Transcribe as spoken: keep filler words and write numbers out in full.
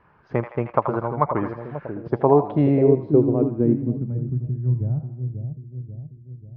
Sempre tem que estar tá fazendo alguma coisa. Você falou que os seus hobbies aí que você mais curtiu jogar.